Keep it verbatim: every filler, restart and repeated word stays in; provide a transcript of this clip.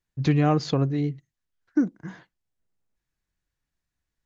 Dünyanın sonu değil.